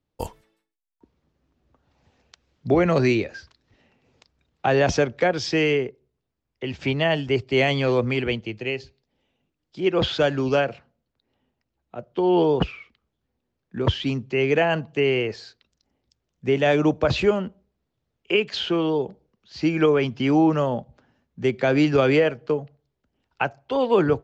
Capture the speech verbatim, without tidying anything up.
Buenos días. Al acercarse el final de este año dos mil veintitrés, quiero saludar a todos los integrantes de la agrupación Éxodo Siglo veintiuno de Cabildo Abierto, a todos los